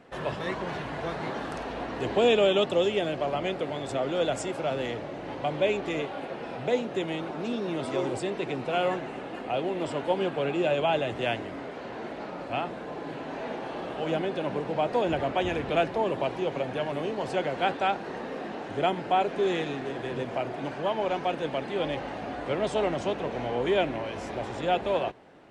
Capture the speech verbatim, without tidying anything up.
Después de lo del otro día en el Parlamento, cuando se habló de las cifras de van veinte, veinte niños y adolescentes que entraron a algún nosocomio por herida de bala este año. ¿Ah? Obviamente nos preocupa a todos, en la campaña electoral todos los partidos planteamos lo mismo, o sea que acá está gran parte del, del, del partido, nos jugamos gran parte del partido en esto, pero no solo nosotros como gobierno, es la sociedad toda.